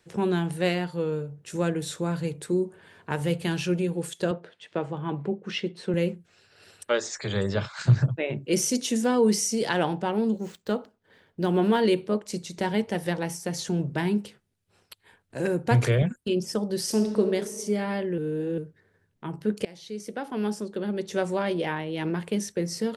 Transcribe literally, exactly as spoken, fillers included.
prendre un verre, euh, tu vois, le soir et tout, avec un joli rooftop. Tu peux avoir un beau coucher de soleil. Ouais, c'est ce que j'allais dire. Ouais. Et si tu vas aussi, alors en parlant de rooftop, normalement à l'époque, si tu t'arrêtes à vers la station Bank, euh, pas très loin, Ok. il y a une sorte de centre commercial euh, un peu caché. C'est pas vraiment un centre commercial, mais tu vas voir, il y a, il y a Marks and Spencer